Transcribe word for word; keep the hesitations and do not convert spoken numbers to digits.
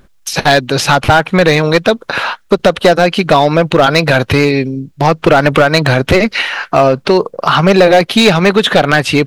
शायद सात आठ में रहे होंगे तब। तो तब क्या था कि गांव में पुराने घर थे, बहुत पुराने पुराने घर थे। अ, तो हमें लगा कि हमें कुछ करना चाहिए,